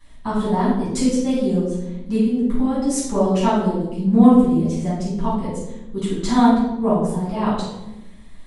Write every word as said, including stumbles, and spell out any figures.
After that they took to their heels, leaving the poor despoiled traveller looking mournfully at his empty pockets, which were turned wrong side out.